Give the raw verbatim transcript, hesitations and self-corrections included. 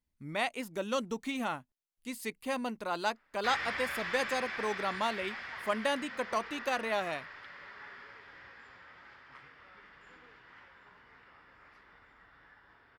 ਮੈਂ ਇਸ ਗੱਲੋਂ ਦੁਖੀ ਹਾਂ ਕਿ ਸਿੱਖਿਆ ਮੰਤਰਾਲਾ ਕਲਾ ਅਤੇ ਸੱਭਿਆਚਾਰਕ ਪ੍ਰੋਗਰਾਮਾਂ ਲਈ ਫੰਡਾਂ ਦੀ ਕਟੌਤੀ ਕਰ ਰਿਹਾ ਹੈ।